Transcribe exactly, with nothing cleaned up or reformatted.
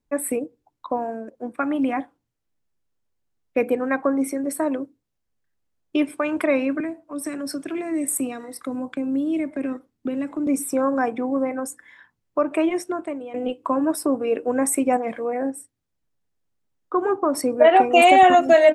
así con un familiar que tiene una condición de salud y fue increíble. O sea, nosotros le decíamos como que mire, pero ven la condición, ayúdenos, porque ellos no tenían ni cómo subir una silla de ruedas. ¿Cómo es posible que Pero en ¿qué este era lo que país, le